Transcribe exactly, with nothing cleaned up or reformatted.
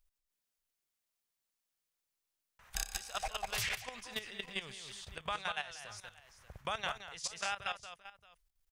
Deze afgelopen week weer continu in het nieuws. De Banga-lijsten. Banga is straat af.